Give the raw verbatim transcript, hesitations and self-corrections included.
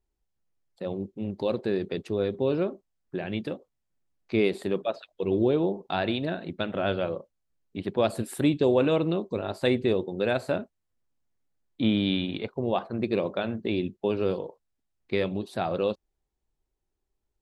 O sea, un, un corte de pechuga de pollo, planito, que se lo pasa por huevo, harina y pan rallado. Y se puede hacer frito o al horno, con aceite o con grasa, y es como bastante crocante y el pollo queda muy sabroso.